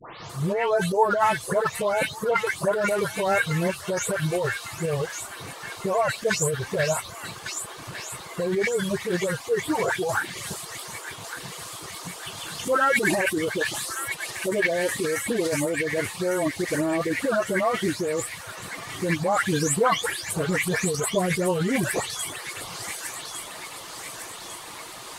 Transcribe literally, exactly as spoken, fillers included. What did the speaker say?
nail that board on, cut a flap, flip it, cut another flap, and then start cutting boards. So it's a lot simpler to set up. So you do make sure you got a straight through it for. But I've been happy with it. I think I actually have two of them. They got a spare one sticking around. They turn up an auction sale in boxes of junk. I think this was a five dollar unit.